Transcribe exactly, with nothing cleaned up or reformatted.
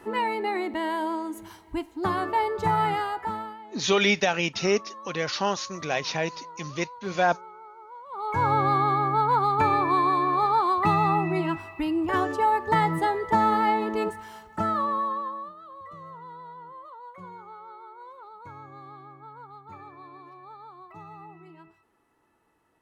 Merry, merry bells, with love and joy abide. Solidarität oder Chancengleichheit im Wettbewerb. Bring out your gladsome tidings.